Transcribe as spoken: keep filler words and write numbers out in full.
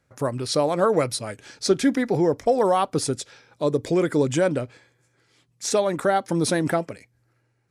from to sell on her website. So two people who are polar opposites of the political agenda selling crap from the same company.